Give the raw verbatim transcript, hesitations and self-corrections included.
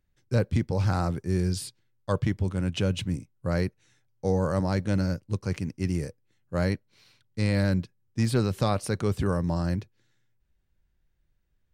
that people have is, are people going to judge me, right? Or am I going to look like an idiot, right? And these are the thoughts that go through our mind.